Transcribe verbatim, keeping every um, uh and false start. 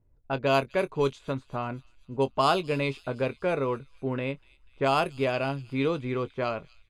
ਅਗਾਰਕਰ ਖੋਜ ਸੰਸਥਾਨ, ਗੋਪਾਲ ਗਣੇਸ਼ ਅਗਰਕਰ ਰੋਡ, ਪੁਣੇ ਚਾਰ, ਗਿਆਰਾਂ, ਜ਼ੀਰੋ ਜ਼ੀਰੋ ਚਾਰ